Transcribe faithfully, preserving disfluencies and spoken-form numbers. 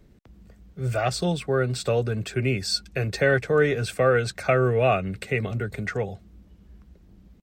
Vassals were installed in Tunis, and territory as far as Kairouan came under control.